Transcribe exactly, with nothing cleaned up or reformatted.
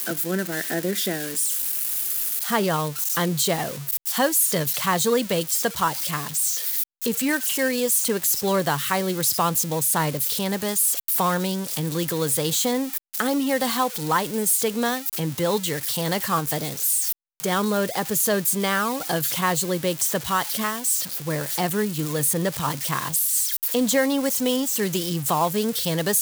of one of our other shows. Hi, y'all. I'm Jo, host of Casually Baked, the podcast. If you're curious to explore the highly responsible side of cannabis, farming, and legalization, I'm here to help lighten the stigma and build your canna confidence. Download episodes now of Casually Baked, the podcast, wherever you listen to podcasts. And journey with me through the evolving cannabis